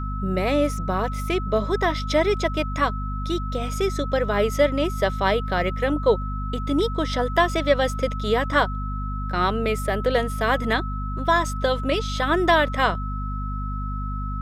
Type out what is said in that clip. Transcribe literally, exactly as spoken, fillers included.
मैं इस बात से बहुत आश्चर्यचकित था कि कैसे सुपरवाइज़र ने सफाई कार्यक्रम को इतनी कुशलता से व्यवस्थित किया था। काम में संतुलन साधना वास्तव में शानदार था।